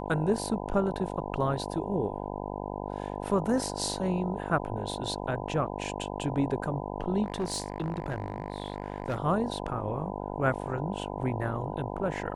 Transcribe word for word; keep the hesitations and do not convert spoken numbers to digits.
and this superlative applies to all. For this same happiness is adjudged to be the completest independence, the highest power, reverence, renown, and pleasure.